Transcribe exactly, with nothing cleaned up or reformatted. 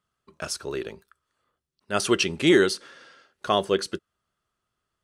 escalating. Now switching gears, conflicts between